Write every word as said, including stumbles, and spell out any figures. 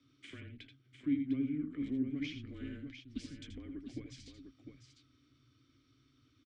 Friend, free rider of our Russian land, listen to my request.